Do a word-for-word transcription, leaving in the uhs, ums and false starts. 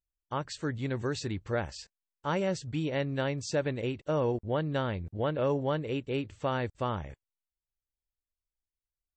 Oxford University Press. I S B N nine seven eight, zero, one nine, one zero one eight eight five five.